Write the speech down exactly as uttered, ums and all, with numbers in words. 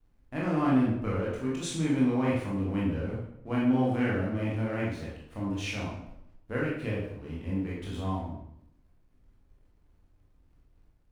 Emmeline and Bert were just moving away from the window when Morlvera made her exit from the shop, very carefully in Victor's arm.